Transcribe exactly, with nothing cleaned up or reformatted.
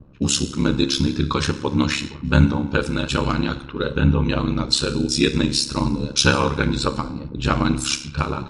usług medycznych tylko się podnosił. Będą pewne działania, które będą miały na celu z jednej strony przeorganizowanie działań w szpitalach,